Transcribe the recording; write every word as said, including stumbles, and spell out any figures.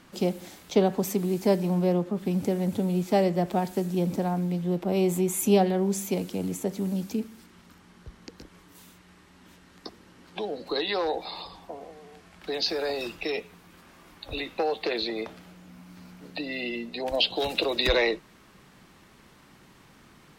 che c'è la possibilità di un vero e proprio intervento militare da parte di entrambi i due paesi, sia la Russia che gli Stati Uniti? Dunque, io penserei che l'ipotesi di, di uno scontro diretto